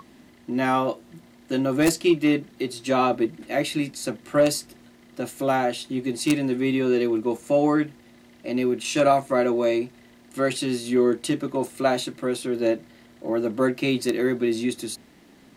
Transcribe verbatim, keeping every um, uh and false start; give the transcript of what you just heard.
Now, the Noveske did its job. It actually suppressed the flash. You can see it in the video that it would go forward and it would shut off right away, versus your typical flash suppressor that, or the birdcage that everybody's used to.